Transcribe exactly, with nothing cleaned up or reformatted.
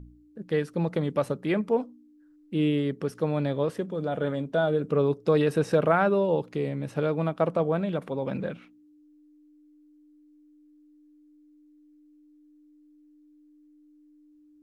que es como que mi pasatiempo. Y pues como negocio, pues la reventa del producto ya esté cerrado o que me salga alguna carta buena y la puedo vender.